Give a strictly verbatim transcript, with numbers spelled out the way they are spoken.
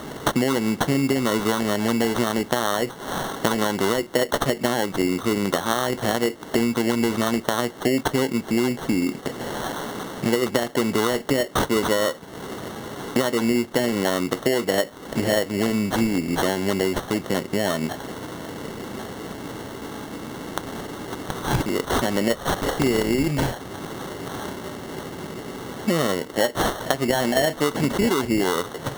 More than ten demos running on Windows ninety-five, running on DirectX technology, including the Hive, Habit, Theme for Windows ninety-five, Full Tilt, and Fury Cube. And that was back when DirectX was uh, not a new thing. Um, before that, you had WinG on Windows three point one. On the next page. Alright, I got an ad for a computer here.